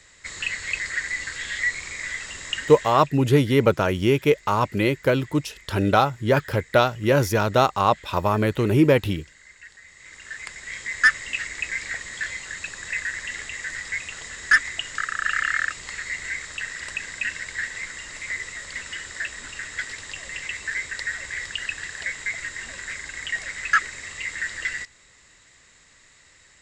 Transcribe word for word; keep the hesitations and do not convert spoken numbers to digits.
تو آپ مجھے یہ بتائیے کہ آپ نے کل کچھ ٹھنڈا یا کھٹا یا زیادہ آپ ہوا میں تو نہیں بیٹھی؟